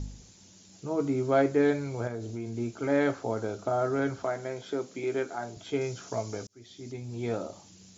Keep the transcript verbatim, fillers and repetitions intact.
No dividend has been declared for the current financial period, unchanged from the preceding year.